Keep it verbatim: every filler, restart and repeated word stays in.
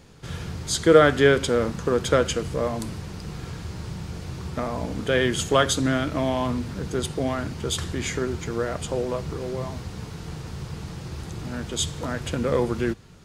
It's a good idea to put a touch of um, uh, Dave's Flexament on at this point, just to be sure that your wraps hold up real well. I just I tend to overdo